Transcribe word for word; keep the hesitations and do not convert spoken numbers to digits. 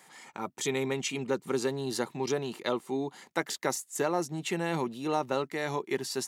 A při nejmenším dle tvrzení zachmuřených elfů takřka zcela zničeného díla velkého Irse